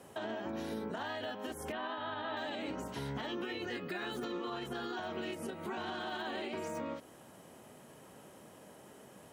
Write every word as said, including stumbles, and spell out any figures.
Light up the skies and bring the girls and boys a lovely surprise.